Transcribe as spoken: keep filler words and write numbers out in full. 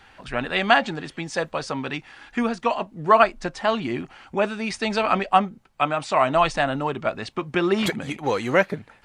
around it. They imagine that it's been said by somebody who has got a right to tell you whether these things are. I mean, I'm. I mean, I'm sorry. I know I sound annoyed about this, but believe me. You, what you reckon?